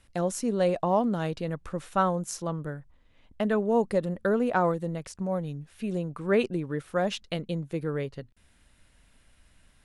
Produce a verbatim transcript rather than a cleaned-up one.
Elsie lay all night in a profound slumber, and awoke at an early hour the next morning, feeling greatly refreshed and invigorated.